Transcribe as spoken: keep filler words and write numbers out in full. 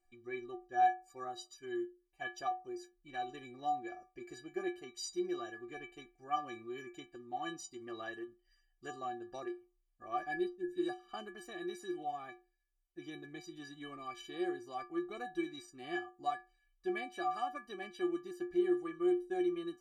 be looked at for us to catch up with, you know, living longer, because we've got to keep stimulated, we've got to keep growing, we've got to keep the mind stimulated, let alone the body, right? And this is one hundred percent, and this is why, again, the messages that you and I share is like, we've got to do this now. Like, dementia, half of dementia would disappear if we moved thirty minutes